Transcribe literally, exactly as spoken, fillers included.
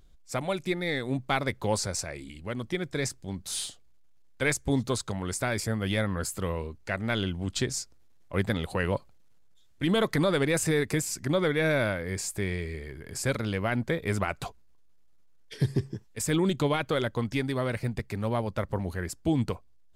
Samuel tiene un par de cosas ahí. Bueno, tiene tres puntos. Tres puntos, como le estaba diciendo ayer a nuestro carnal el Buches, ahorita en el juego. Primero, que no debería ser, que es, que no debería este, ser relevante, es vato. Es el único vato de la contienda y va a haber gente que no va a votar por mujeres. Punto.